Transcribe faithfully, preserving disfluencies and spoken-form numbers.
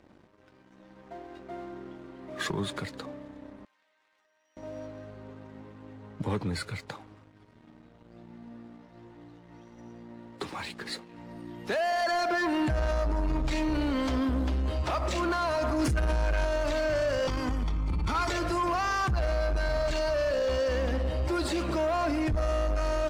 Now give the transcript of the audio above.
रोज करता हूं, बहुत मिस करता हूं तुम्हारी कसम। तेरे बिन नामुमकिन अपना गुजारा है, हर दुआ में मैंने तुझको ही मांगा